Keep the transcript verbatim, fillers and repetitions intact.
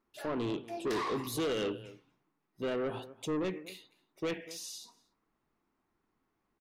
funny to observe the rhetoric tricks